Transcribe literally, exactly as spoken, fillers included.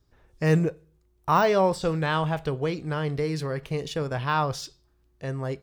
And I also now have to wait nine days where I can't show the house and like